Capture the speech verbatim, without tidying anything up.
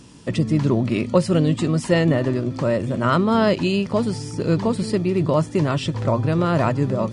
Četi drugi. Osvrnut ćemo se nedeljom koja je za nama i ko su, ko su sve bili gosti našeg programa Radio Beograd